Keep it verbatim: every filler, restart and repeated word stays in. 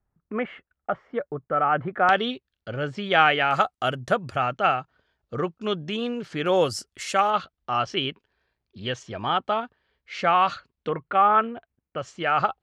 इल्तुत्मिश् अस्य उत्तराधिकारी रज़ियायाः अर्धभ्राता रुक्नुद्दीन् फिरोज़ शाह् आसीत्, यस्य माता शाह् तुर्कान् तस्याः